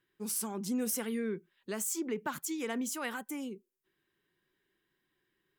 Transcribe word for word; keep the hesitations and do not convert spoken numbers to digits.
On s'en dit nos sérieux. La cible est partie et la mission est ratée.